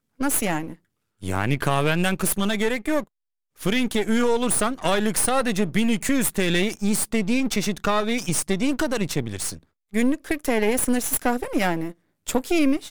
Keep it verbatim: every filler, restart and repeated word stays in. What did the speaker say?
Nasıl yani? Yani kahvenden kısmına gerek yok. Frink'e üye olursan aylık sadece bin iki yüz T L'ye istediğin çeşit kahveyi istediğin kadar içebilirsin. Günlük kırk T L'ye sınırsız kahve mi yani? Çok iyiymiş.